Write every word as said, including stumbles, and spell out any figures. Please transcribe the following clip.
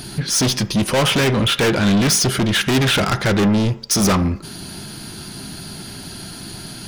sichtet die Vorschläge und stellt eine Liste für die Schwedische Akademie zusammen.